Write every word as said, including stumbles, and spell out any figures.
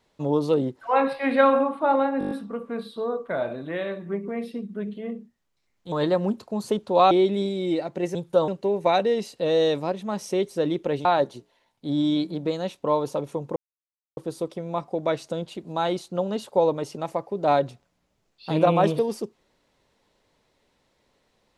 famoso aí. Eu acho que eu já ouvi falar desse professor, cara. Ele é bem conhecido aqui. Bom, ele é muito conceituado, ele apresentou várias, é, vários macetes ali pra gente e, e bem nas provas, sabe? Foi um professor que me marcou bastante, mas não na escola, mas sim na faculdade. Ainda mais Sim. pelo